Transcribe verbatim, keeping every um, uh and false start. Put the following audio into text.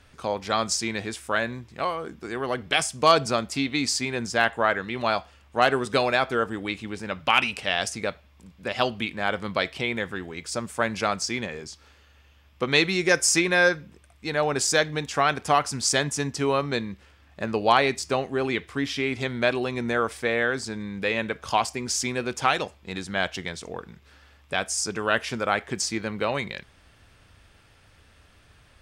called John Cena his friend. Oh, they were like best buds on T V, Cena and Zack Ryder. Meanwhile, Ryder was going out there every week. He was in a body cast. He got the hell beaten out of him by Kane every week. Some friend John Cena is. But maybe you got Cena, you know, in a segment trying to talk some sense into him, and and the Wyatts don't really appreciate him meddling in their affairs, and they end up costing Cena the title in his match against Orton. That's the direction that I could see them going in.